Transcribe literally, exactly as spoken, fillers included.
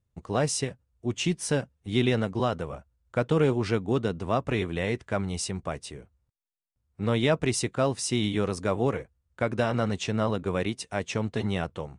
классе учится Елена Гладова, которая уже года два проявляет ко мне симпатию. Но я пресекал все ее разговоры, когда она начинала говорить о чем-то не о том.